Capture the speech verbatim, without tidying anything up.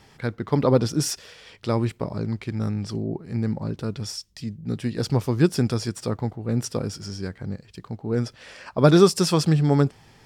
bekommt. Aber das ist, glaube ich, bei allen Kindern so in dem Alter, dass die natürlich erstmal verwirrt sind, dass jetzt da Konkurrenz da ist. Es ist ja keine echte Konkurrenz. Aber das ist das, was mich im Moment